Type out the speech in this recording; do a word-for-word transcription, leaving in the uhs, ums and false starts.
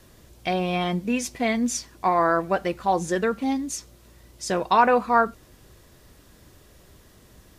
And these pins are what they call zither pins. So auto harp